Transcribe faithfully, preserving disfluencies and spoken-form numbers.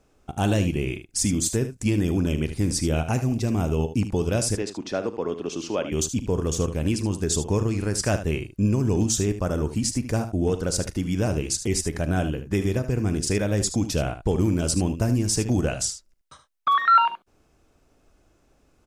Al aire. Si usted tiene una emergencia, haga un llamado y podrá ser escuchado por otros usuarios y por los organismos de socorro y rescate. No lo use para logística u otras actividades. Este canal deberá permanecer a la escucha por unas montañas seguras.